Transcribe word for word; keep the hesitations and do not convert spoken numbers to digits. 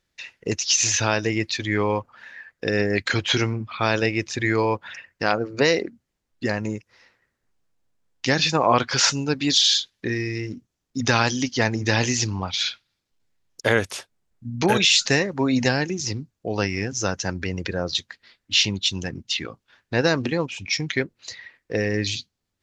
etkisiz hale getiriyor, e, kötürüm hale getiriyor. Yani ve yani gerçekten arkasında bir e, ideallik yani idealizm var. Evet. Bu Evet. işte bu idealizm olayı zaten beni birazcık işin içinden itiyor. Neden biliyor musun? Çünkü e,